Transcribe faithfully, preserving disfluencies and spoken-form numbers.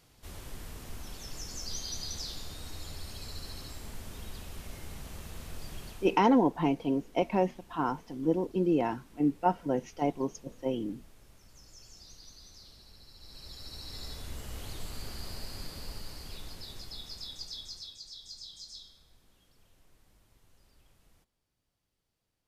The animal paintings echoes the past of Little India when buffalo stables were seen.